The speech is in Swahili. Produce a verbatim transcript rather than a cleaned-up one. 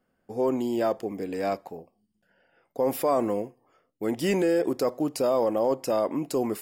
honi hapo mbele yako. Kwa mfano, wengine utakuta wanaota mto